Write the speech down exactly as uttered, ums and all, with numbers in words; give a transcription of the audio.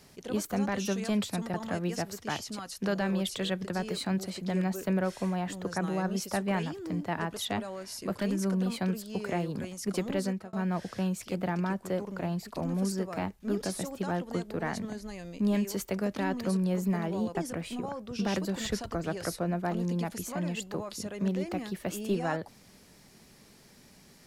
Jestem bardzo wdzięczna teatrowi za wsparcie. Dodam jeszcze, że w dwa tysiące siedemnastym roku moja sztuka była wystawiana w tym teatrze, bo wtedy był miesiąc Ukrainy, gdzie prezentowano ukraińskie dramaty, ukraińską muzykę. Był to festiwal kulturalny. Niemcy z tego teatru mnie znali i zaprosiła. Bardzo szybko zaproponowali mi napisanie sztuki. Mieli taki festiwal.